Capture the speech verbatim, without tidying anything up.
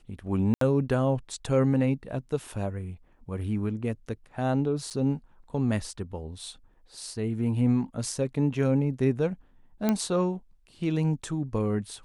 It will no doubt terminate at the ferry, where he will get the candles and comestibles, saving him a second journey thither, and so killing two birds